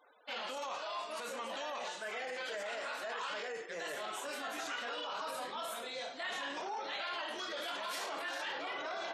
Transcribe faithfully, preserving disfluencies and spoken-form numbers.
ممدوح استاذ ممدوح مش مجال اتهام، لا مش مجال اتهام يا استاذ، مفيش الكلام ده حصل اصلا. لا عشان نقول لا موجود يا